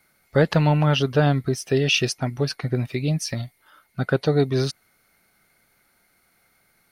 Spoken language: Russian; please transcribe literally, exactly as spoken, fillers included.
Поэтому мы ожидаем предстоящей Стамбульской конференции, на которой, безусловно,